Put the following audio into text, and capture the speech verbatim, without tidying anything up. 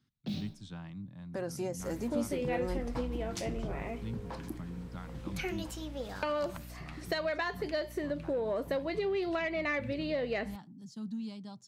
publiek te zijn. En, Pero sí, es, es difícil. So you gotta turn the T V off anyway. Turn the T V off. So we're about to go to the pool. So what did we learn in our video yesterday? Ja, zo doe jij dat